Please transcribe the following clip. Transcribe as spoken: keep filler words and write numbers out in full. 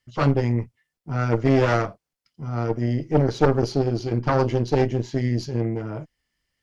funding uh, via uh, the inter-services intelligence agencies in uh,